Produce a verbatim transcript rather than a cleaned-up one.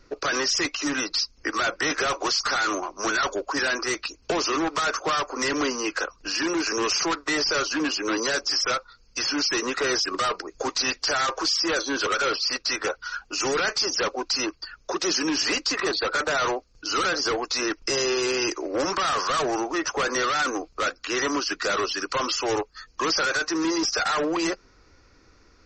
pane security mabhegi agosikanwa munhu agokwira ndege ozonobatwa kune imwe nyika. Zvinhu zvinosvodesa, zvinhu zvinonyadzisa isu senyika yeZimbabwe kuti takusiya zvinhu zvakadaro zvichiitika. Zvoratidza kuti kuti zvinhu zviitike zvakadaro zvoratidza kuti e, umbavha huri kuitwa nevanhu vagere muzvigaro zviri pamusoro. Ndosaka tati minista auye